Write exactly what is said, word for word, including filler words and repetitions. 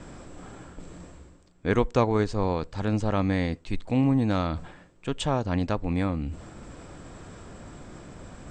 외롭다고 해서 다른 사람의 뒷공문이나 쫓아다니다 보면